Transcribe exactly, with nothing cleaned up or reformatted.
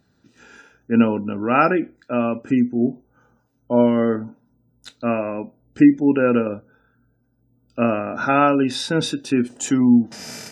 You know, neurotic uh, people are uh, people that are uh, highly sensitive to